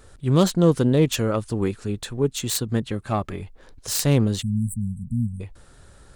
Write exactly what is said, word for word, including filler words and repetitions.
You must know the nature of the weekly to which you submit your copy, the same as you know the daily.